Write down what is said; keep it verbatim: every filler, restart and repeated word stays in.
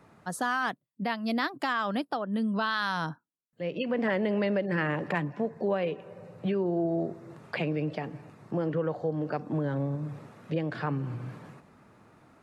อาซาดดังยะนางกล่าวในตอนหนึ่งว่าและอีกปัญหาหนึ่งเป็นปัญหาการปลูกกล้วยอยู่แขวงเวียงจันทน์เมืองโทรคมกับเมืองเวียงคำ